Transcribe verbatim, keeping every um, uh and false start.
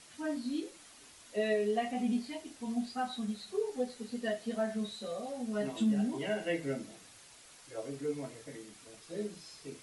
choisi euh, l'académicien qui prononcera son discours, ou est-ce que c'est un tirage au sort, ou un non, tour? Il y, y a un règlement. Le règlement de l'Académie française, c'est